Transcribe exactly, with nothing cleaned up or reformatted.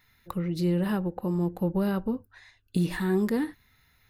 kurugiirira aha bukomooko bwabo ihanga